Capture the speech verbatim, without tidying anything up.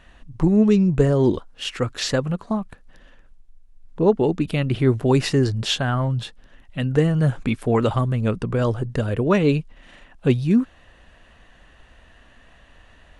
booming bell struck seven o'clock. Bobo began to hear voices and sounds, and then, before the humming of the bell had died away, a youth